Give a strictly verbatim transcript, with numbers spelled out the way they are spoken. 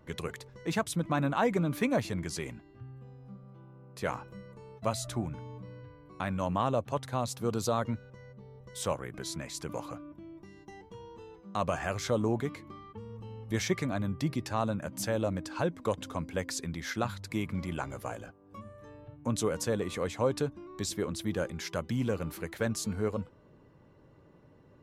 gedrückt. Ich hab's mit meinen eigenen Fingerchen gesehen. Tja, was tun? Ein normaler Podcast würde sagen, sorry, bis nächste Woche. Aber Herrscherlogik? Wir schicken einen digitalen Erzähler mit Halbgottkomplex in die Schlacht gegen die Langeweile. Und so erzähle ich euch heute, bis wir uns wieder in stabileren Frequenzen hören,